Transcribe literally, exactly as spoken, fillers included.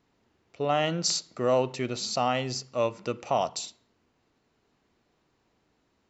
Plants grow to the size of the pot.